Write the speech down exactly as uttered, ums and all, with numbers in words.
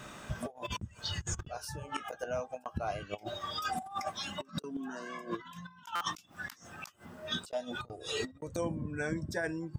Oo. Kaso hindi pa talaga kumakain nung gutom na yung tiyan ko. Gutom ng tiyan